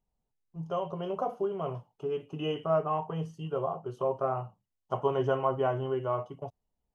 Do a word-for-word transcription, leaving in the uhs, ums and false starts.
Então, eu também nunca fui, mano. Que- Queria ir pra dar uma conhecida lá. O pessoal tá, tá planejando uma viagem legal aqui.